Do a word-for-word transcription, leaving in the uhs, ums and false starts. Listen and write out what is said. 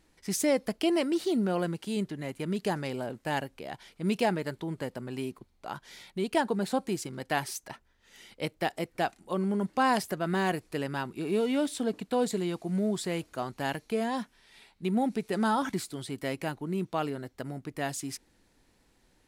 Siis se, että kene, mihin me olemme kiintyneet ja mikä meillä on tärkeää ja mikä meidän tunteitamme liikuttaa, niin ikään kuin me sotisimme tästä. Että, että on, mun on päästävä määrittelemään, jos jollekin toiselle joku muu seikka on tärkeää, niin mun pitää, mä ahdistun siitä ikään kuin niin paljon, että mun pitää siis